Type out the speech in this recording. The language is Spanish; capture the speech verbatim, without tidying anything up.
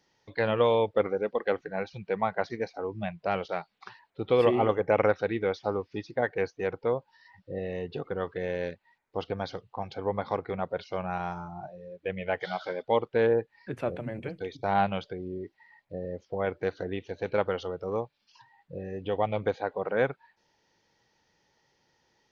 que no lo perderé porque al final es un tema casi de salud mental. O sea, tú todo lo- a lo Sí, que te has referido es salud física, que es cierto. Eh, yo creo que pues que me so- conservo mejor que una persona eh, de mi edad que no hace deporte. Eh, exactamente. estoy sano, estoy eh, fuerte, feliz, etcétera. Pero sobre todo, eh, yo cuando empecé a correr